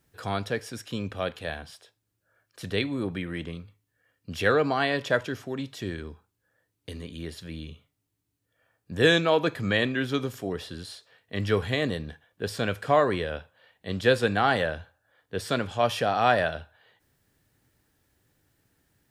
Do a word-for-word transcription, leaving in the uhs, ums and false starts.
Context is King podcast. Today we will be reading Jeremiah chapter forty-two in the E S V. Then all the commanders of the forces, and Johanan the son of Kareah, and Jezaniah the son of Hoshaiah,